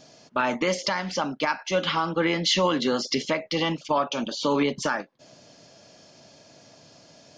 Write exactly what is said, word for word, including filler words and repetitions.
By this time some captured Hungarian soldiers defected and fought on the Soviet side.